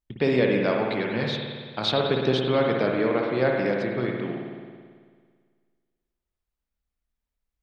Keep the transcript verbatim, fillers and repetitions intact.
Wikipediari dagokionez, azalpen testuak eta biografiak idatziko ditugu.